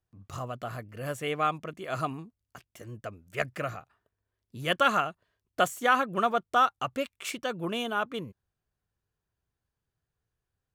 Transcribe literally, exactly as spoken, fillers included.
भवतः गृहसेवां प्रति अहम् अत्यन्तं व्यग्रः, यतः तस्याः गुणवत्ता अपेक्षितगुणेनापि न्यूना अस्ति।